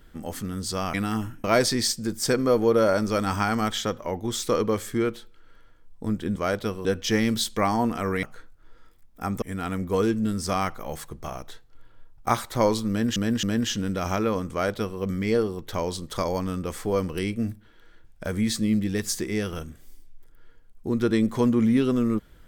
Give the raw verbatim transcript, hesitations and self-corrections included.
im offenen Sarg. Am dreißigsten Dezember wurde er in seine Heimatstadt Augusta überführt und in weitere der James Brown Arena in einem goldenen Sarg aufgebahrt. achttausend Menschen, Menschen in der Halle und weitere mehrere tausend Trauernden davor im Regen erwiesen ihm die letzte Ehre. Unter den Kondolierenden